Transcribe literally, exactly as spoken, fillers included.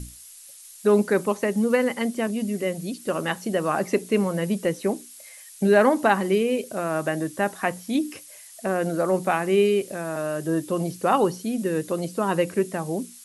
Donc, pour cette nouvelle interview du lundi, je te remercie d'avoir accepté mon invitation. Nous allons parler euh, ben, de ta pratique, euh, nous allons parler euh, de ton histoire aussi, de ton histoire avec le tarot.